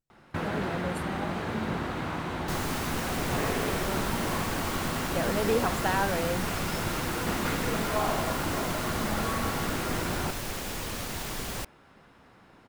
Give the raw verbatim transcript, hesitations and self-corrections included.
Dạo này đi học sao rồi em?